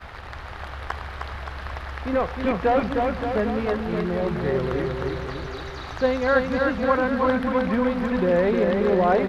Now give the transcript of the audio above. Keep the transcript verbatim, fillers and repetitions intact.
You know, he does, does send me an email daily saying, Eric, this is what I'm going to be doing today in your life.